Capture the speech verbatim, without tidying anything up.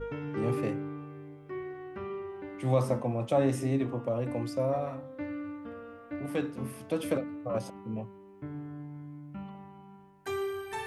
Bien fait. Tu vois ça comment? Tu as essayé de préparer comme ça? Vous faites, toi, tu fais la préparation comment?